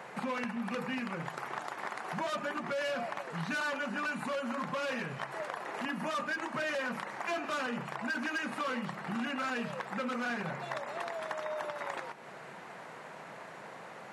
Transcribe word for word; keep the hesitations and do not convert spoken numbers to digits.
Eleições legislativas. Votem no P S já nas eleições europeias. E votem no P S também nas eleições regionais da Madeira.